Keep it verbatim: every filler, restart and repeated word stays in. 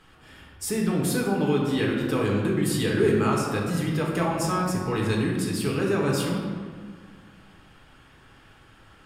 C'est donc ce vendredi à l'auditorium de Bussy à l'E M A, c'est à dix-huit heures quarante-cinq, c'est pour les adultes, c'est sur réservation.